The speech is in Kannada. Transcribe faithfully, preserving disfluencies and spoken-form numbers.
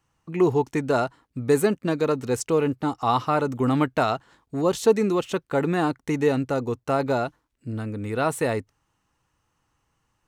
ಯಾವಾಗ್ಲೂ ಹೋಗ್ತಿದ್ದ ಬೆಸಂಟ್ ನಗರದ್ ರೆಸ್ಟೋರೆಂಟ್ನ ಆಹಾರದ್ ಗುಣಮಟ್ಟ ವರ್ಷದಿಂದ್ ವರ್ಷಕ್ ಕಡ್ಮೆ ಆಗ್ತಿದೆ ಅಂತ ಗೊತ್ತಾಗ ನಂಗ್ ನಿರಾಸೆ ಆಯ್ತು.